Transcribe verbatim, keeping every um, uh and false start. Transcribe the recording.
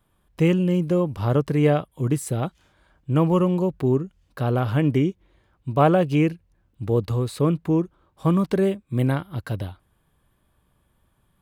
ᱛᱮᱞ ᱱᱟᱹᱭ ᱫᱚ ᱵᱷᱟᱨᱚᱛ ᱨᱮᱭᱟᱜ ᱳᱲᱤᱥᱟ ᱱᱚᱵᱚᱨᱚᱝᱜᱚᱯᱩᱨ, ᱠᱟᱞᱟᱦᱟᱱᱰᱤ, ᱵᱟᱞᱟᱜᱤᱨ, ᱵᱳᱫᱷᱳ ᱥᱳᱱᱯᱩᱨ ᱦᱚᱱᱚᱛ ᱨᱮ ᱢᱮᱱᱟᱜ ᱟᱠᱟᱫᱟ ᱾